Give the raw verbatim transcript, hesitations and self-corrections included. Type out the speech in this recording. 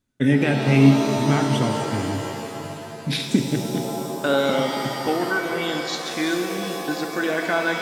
And they got paid Microsoft pay. uh, Borderlands two is a pretty iconic